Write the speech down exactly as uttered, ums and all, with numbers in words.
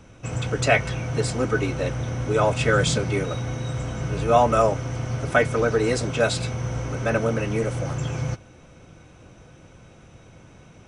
to protect this liberty that we all cherish so dearly. As we all know, the fight for liberty isn't just with men and women in uniform.